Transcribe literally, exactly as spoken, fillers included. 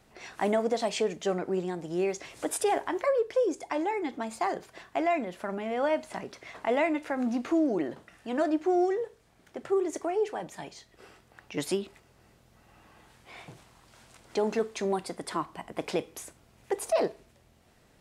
I know that I should have done it really on the years, but still, I'm very pleased. I learned it myself. I learned it from my website. I learned it from The Pool. You know The Pool? The Pool is a great website. Do you see? Don't look too much at the top, at the clips. But still,